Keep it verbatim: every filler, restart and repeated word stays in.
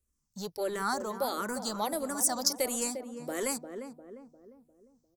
இப்போலாம் ரொம்ப ஆரோக்கியமான உணவு சமைச்சு தரியே பலே.